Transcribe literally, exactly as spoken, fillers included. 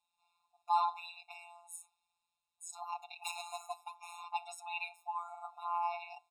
Bobby is still happening. I'm just waiting for my